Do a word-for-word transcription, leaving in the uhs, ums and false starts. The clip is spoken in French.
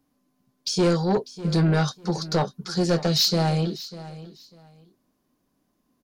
Pierrot demeure pourtant très attaché à elle.